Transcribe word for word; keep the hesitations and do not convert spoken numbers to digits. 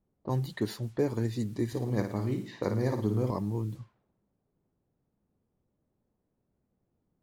Tandis que son père réside désormais à Paris, sa mère demeure à Mosnes.